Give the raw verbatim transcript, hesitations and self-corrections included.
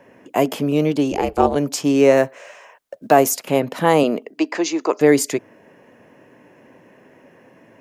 a community, a volunteer-based campaign, because you've got very strict